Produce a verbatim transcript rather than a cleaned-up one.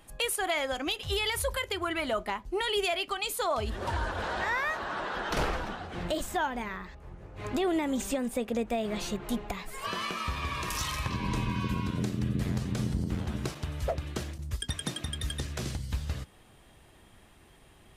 Es hora de dormir y el azúcar te vuelve loca. No lidiaré con eso hoy. ¿Ah? Es hora de una misión secreta de galletitas.